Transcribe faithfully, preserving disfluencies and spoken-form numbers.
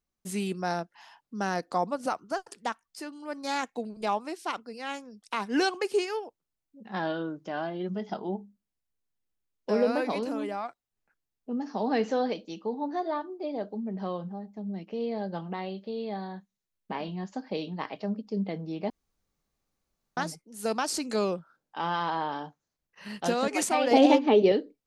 gì mà mà có một giọng rất đặc trưng luôn nha, cùng nhóm với Phạm Quỳnh Anh. À, Lương Bích Hữu. Ừ, trời ơi, Lương Bích Hữu. Ủa, Lương Bích Hữu, cái thời đó. Lương Bích Hữu hồi xưa thì chị cũng không thích lắm, thế là cũng bình thường thôi. Xong rồi cái uh, gần đây cái uh, bạn uh, xuất hiện lại trong cái chương trình gì đó. Mas- The Masked Singer. À, trời ơi, cái show đấy thấy hát hay dữ.